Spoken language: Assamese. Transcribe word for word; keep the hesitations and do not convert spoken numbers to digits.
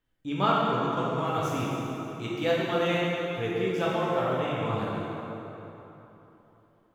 ইমান প্ৰদূষণ হোৱা নাছিল, এতিয়াতো মানে ট্ৰেফিক জামৰ কাৰণেই গুৱাহাটী